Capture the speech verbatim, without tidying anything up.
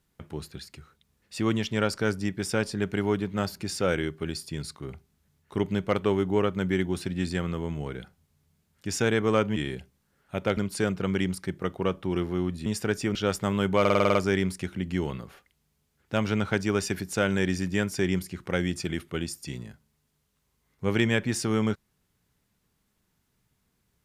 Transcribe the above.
апостольских. Сегодняшний рассказ дееписателя приводит нас в Кесарию Палестинскую, крупный портовый город на берегу Средиземного моря. Кесария была административным атакным центром римской прокуратуры в Иудее, административной же основной базой римских легионов. Там же находилась официальная резиденция римских правителей в Палестине. Во время описываемых